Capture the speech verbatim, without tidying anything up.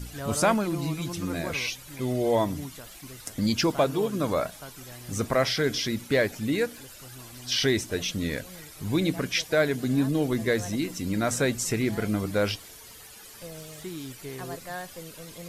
Но самое удивительное, что ничего подобного за прошедшие пять лет, шесть точнее, вы не прочитали бы ни в «Новой газете», ни на сайте «Серебряного дождя».